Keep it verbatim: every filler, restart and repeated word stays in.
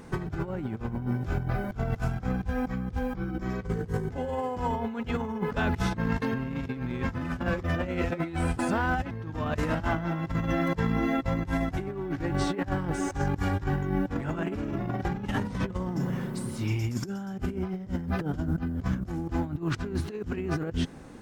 вдвоем. Помню, как шли рисай твоя, и уже час говорит ни о чем. Сигарета, душистый призрачный.